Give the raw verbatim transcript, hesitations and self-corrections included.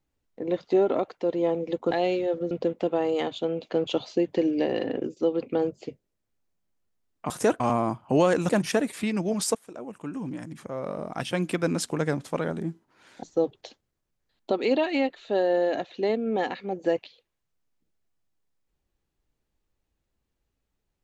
الاختيار اكتر يعني اللي كنت ايوه كنت متابعاه عشان كان شخصية ال- الضابط منسي. اختيار اه هو اللي كان شارك فيه نجوم الصف الاول كلهم يعني، فعشان كده الناس كلها كانت بتتفرج عليه. بالظبط. طب ايه رأيك في افلام احمد زكي؟